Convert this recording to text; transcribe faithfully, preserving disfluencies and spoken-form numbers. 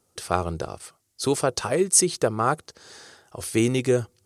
fahren darf. So verteilt sich der Markt auf wenige